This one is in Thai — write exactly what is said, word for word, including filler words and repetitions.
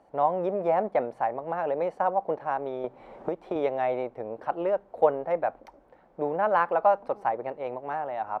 น้องยิ้มแย้มแจ่มใสมากๆเลยไม่ทราบว่าคุณทามีวิธียังไงถึงคัดเลือกคนให้แบบดูน่ารักแล้วก็สดใสเป็นกันเองมากๆเลยครับ